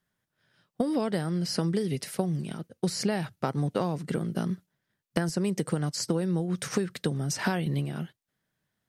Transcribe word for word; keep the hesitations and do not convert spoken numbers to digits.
Hon var den som blivit fångad och släpad mot avgrunden, den som inte kunnat stå emot sjukdomens härjningar.